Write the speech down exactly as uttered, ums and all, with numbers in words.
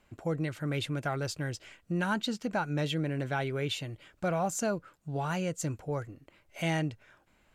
important information with our listeners, not just about measurement and evaluation, but also why it's important. And